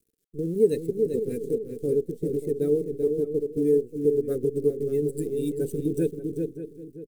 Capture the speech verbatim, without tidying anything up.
No nie da się, nie da się. Teoretycznie by się dało, tylko kosztuje bardzo dużo pieniędzy i nasz budżet.